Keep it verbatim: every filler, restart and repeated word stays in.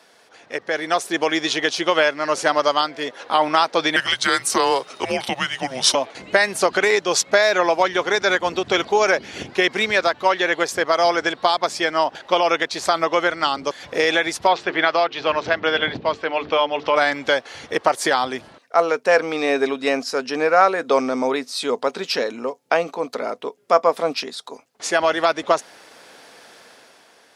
E per i nostri politici che ci governano siamo davanti a un atto di negligenza molto pericoloso. Penso, credo, spero, lo voglio credere con tutto il cuore che i primi ad accogliere queste parole del Papa siano coloro che ci stanno governando, e le risposte fino ad oggi sono sempre delle risposte molto, molto lente e parziali. Al termine dell'udienza generale, Don Maurizio Patriciello ha incontrato Papa Francesco. Siamo arrivati qua